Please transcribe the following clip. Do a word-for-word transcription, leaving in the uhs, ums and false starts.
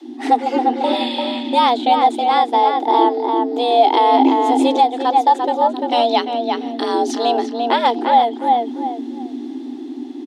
Ja, schön, dass ihr da seid. Ähm, die, äh, Cecilia, du kommst aus Peru? Äh, ja, ja, aus Lima. Ah, cool, cool.